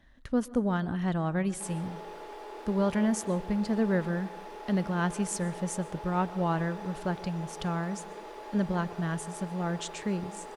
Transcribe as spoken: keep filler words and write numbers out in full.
'Twas the one I had already seen, the wilderness sloping to the river, and the glassy surface of the broad water reflecting the stars and the black masses of large trees.